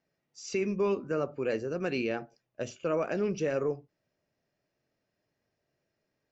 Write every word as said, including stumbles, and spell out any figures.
símbol de la puresa de Maria, es troba en un gerro.